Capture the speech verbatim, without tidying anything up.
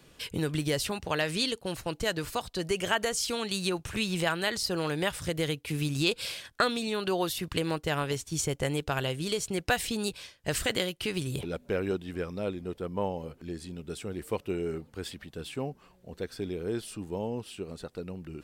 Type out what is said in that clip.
Une obligation pour la ville confrontée à de fortes dégradations liées aux pluies hivernales selon le maire Frédéric Cuvillier. Un million d'euros supplémentaires investis cette année par la ville et ce n'est pas fini. Frédéric Cuvillier. La période hivernale et notamment les inondations et les fortes précipitations ont accéléré souvent sur un certain nombre de